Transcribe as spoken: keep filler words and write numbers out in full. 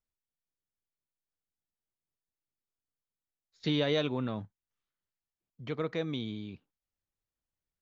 Sí, hay alguno. Yo creo que mi,